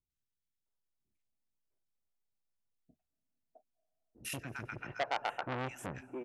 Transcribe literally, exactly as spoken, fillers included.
Isso, cara.